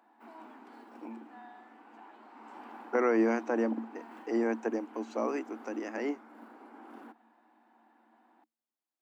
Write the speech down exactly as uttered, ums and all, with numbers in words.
Pero ellos estarían, ellos estarían pausados y tú estarías ahí.